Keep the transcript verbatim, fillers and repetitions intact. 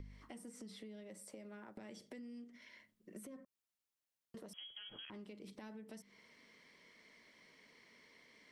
Es ist ein schwieriges Thema, aber ich bin sehr, was angeht. Ich glaube, was